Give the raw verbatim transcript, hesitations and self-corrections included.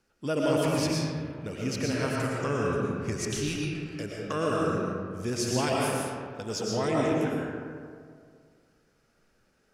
Let him off easy. No, he's going to have to earn his keep and earn this life that is a winemaker.